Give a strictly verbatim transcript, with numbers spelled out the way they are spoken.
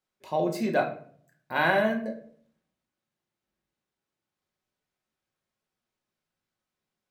抛弃的 and